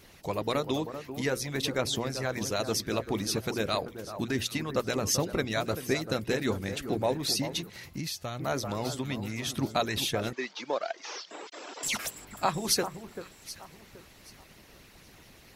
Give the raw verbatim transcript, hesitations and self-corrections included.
colaborador e as investigações realizadas pela Polícia Federal. O destino da delação premiada feita anteriormente por Mauro Cid está nas mãos do ministro Alexandre de Moraes. A Rússia...